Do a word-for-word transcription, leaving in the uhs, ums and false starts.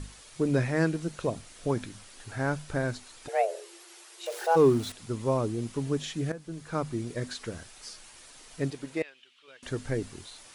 When the hand of the clock pointed to half-past three, she closed the volume from which she had been copying extracts, and began to collect her papers.